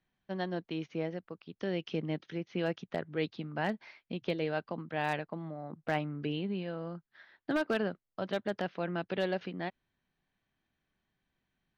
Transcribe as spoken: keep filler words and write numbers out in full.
una noticia hace poquito de que Netflix iba a quitar Breaking Bad y que le iba a comprar como Prime Video, no me acuerdo, otra plataforma, pero a la final